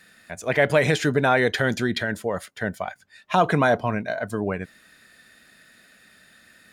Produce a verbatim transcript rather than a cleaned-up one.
Like I play History of Benalia turn three, turn four, turn five. How can my opponent ever win it?